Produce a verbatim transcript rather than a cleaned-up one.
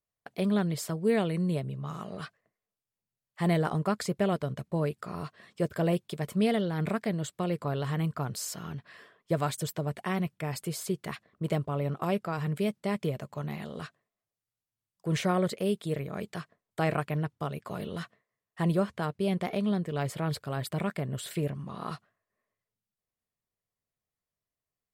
Englannissa Wirralin niemimaalla. Hänellä on kaksi pelotonta poikaa, jotka leikkivät mielellään rakennuspalikoilla hänen kanssaan ja vastustavat äänekkäästi sitä, miten paljon aikaa hän viettää tietokoneella. Kun Charlotte ei kirjoita tai rakenna palikoilla, hän johtaa pientä englantilais-ranskalaista rakennusfirmaa.